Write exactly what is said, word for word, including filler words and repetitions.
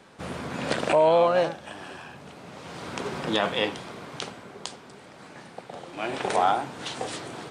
โอ้ยขยับเองไม้ขวา